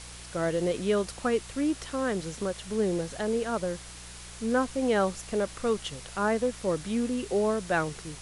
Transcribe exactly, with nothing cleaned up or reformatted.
Garden it yields quite three times as much bloom as any other. Nothing else can approach it either for beauty or bounty.